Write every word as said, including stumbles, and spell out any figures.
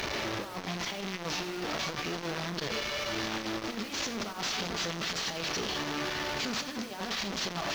while maintaining a view of the view around it. Invest in glass fencing for safety. Consider the other fencing options